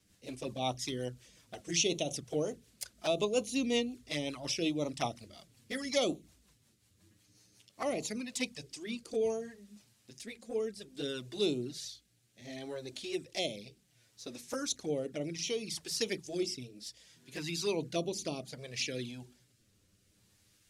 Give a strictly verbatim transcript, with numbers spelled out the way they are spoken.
info box here. I appreciate that support. Uh, but let's zoom in, and I'll show you what I'm talking about. Here we go. All right, so I'm going to take the three chord, the three chords of the blues, and we're in the key of A. So the first chord, but I'm going to show you specific voicings because these little double stops I'm going to show you